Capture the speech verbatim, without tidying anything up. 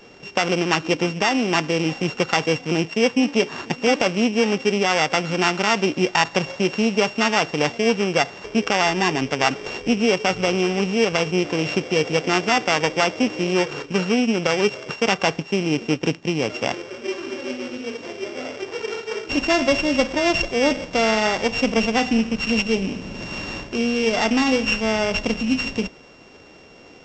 Представлены макеты зданий, модели сельскохозяйственной техники, фото, видеоматериалы, а также награды и авторские книги основателя холдинга Николая Мамонтова. Идея создания музея возникла еще пять лет назад, а воплотить ее в жизнь удалось к сорокапятилетию предприятия. Сейчас большой запрос от э, общеобразовательных учреждений. И одна из э, стратегических